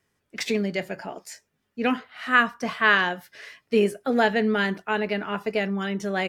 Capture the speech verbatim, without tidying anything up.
extremely difficult. You don't have to have these eleven month on again, off again, wanting to like